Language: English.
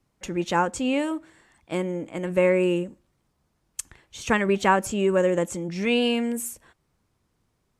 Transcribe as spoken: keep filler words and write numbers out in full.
to reach out to you in, in a very, she's trying to reach out to you, whether that's in dreams